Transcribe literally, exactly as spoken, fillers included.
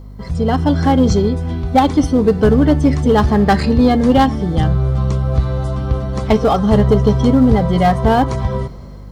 الاختلاف الخارجي يعكس بالضرورة اختلافا داخليا وراثيا، حيث أظهرت الكثير من الدراسات